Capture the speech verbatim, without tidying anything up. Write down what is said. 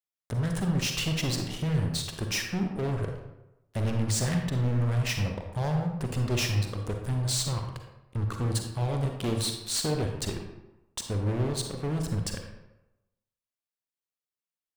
the method which teaches adherence to the true order and an exact enumeration of all the conditions of the thing sought includes all that gives certitude to the rules of arithmetic.